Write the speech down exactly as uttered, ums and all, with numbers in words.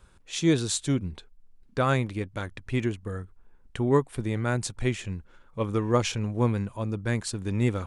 She is a student, dying to get back to Petersburg to work for the emancipation of the Russian woman on the banks of the Neva.